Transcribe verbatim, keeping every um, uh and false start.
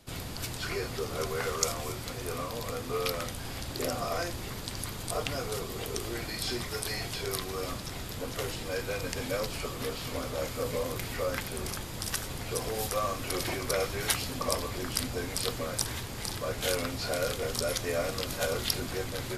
skins that I wear around with me, you know, and uh, yeah, I, I've never really seen the need to uh, impersonate anything else for the rest of my life. I've always tried to to hold on to a few values and qualities and things that my my parents had and that the island had to give me